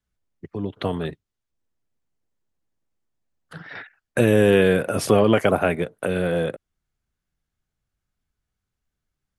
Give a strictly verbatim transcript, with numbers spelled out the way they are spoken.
الفول والطعمية. آه، اصل هقول لك على حاجة. آه،